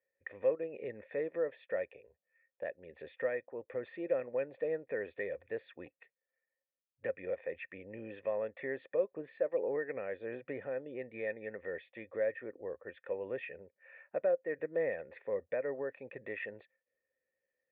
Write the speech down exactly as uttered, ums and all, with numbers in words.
voting in favor of striking. That means a strike will proceed on Wednesday and Thursday of this week. W F H B News volunteers spoke with several organizers behind the Indiana University Graduate Workers Coalition about their demands for better working conditions